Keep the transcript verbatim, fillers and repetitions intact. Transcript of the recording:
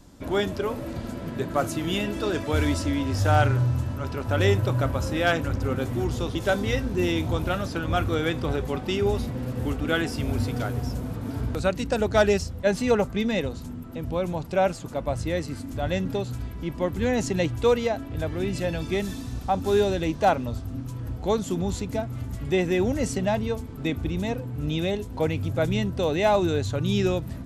Encuentro de esparcimiento, de poder visibilizar nuestros talentos, capacidades, nuestros recursos y también de encontrarnos en el marco de eventos deportivos, culturales y musicales. Los artistas locales han sido los primeros en poder mostrar sus capacidades y sus talentos y por primera vez en la historia en la provincia de Neuquén han podido deleitarnos con su música desde un escenario de primer nivel con equipamiento de audio, de sonido.